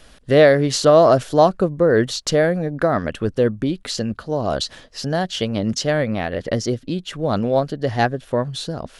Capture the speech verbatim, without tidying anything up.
There he saw a flock of birds tearing a garment with their beaks and claws, snatching and tearing at it as if each one wanted to have it for himself.